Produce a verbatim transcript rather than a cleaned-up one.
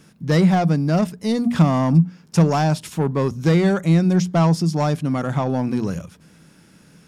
they have enough income to last for both their and their spouse's life, no matter how long they live.